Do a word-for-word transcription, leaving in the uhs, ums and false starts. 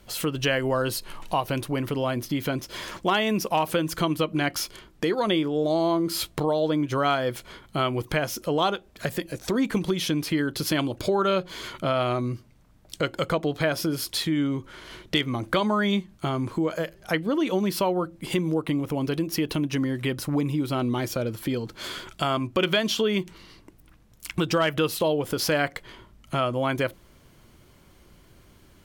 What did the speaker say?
for the Jaguars offense, win for the Lions defense. Lions offense comes up next. They run a long, sprawling drive um, with pass a lot of I think three completions here to Sam Laporta, um, a, a couple passes to David Montgomery, um, who I, I really only saw work, him working with ones. I didn't see a ton of Jahmyr Gibbs when he was on my side of the field, um, but eventually the drive does stall with a sack. Uh, the Lions have